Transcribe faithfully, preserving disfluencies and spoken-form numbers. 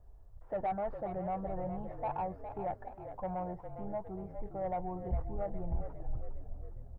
Se ganó el sobrenombre de Niza austríaca como destino turístico de la burguesía vienesa.